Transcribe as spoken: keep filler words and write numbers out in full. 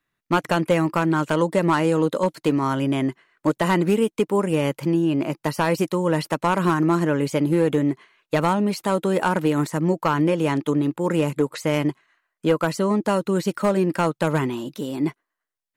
Matkanteon kannalta lukema ei ollut optimaalinen, mutta hän viritti purjeet niin, että saisi tuulesta parhaan mahdollisen hyödyn ja valmistautui arvionsa mukaan neljän tunnin purjehdukseen, joka suuntautuisi Colin kautta Raneigiin.